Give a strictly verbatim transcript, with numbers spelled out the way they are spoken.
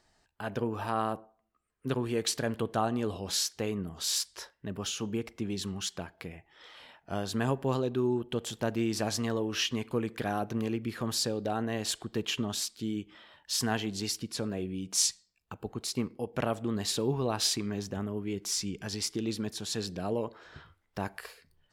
A druhá, druhý extrém, totální lhostejnost nebo subjektivismus také. Z mého pohledu to, co tady zaznělo už několikrát, měli bychom se o dané skutečnosti snažit zjistit co nejvíc. A pokud s tím opravdu nesouhlasíme s danou věcí a zjistili jsme, co se zdalo, tak